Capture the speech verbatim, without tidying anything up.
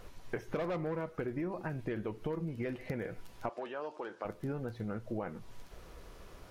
Estrada Mora perdió ante el doctor Miguel Jenner, apoyado por el Partido Nacional Cubano.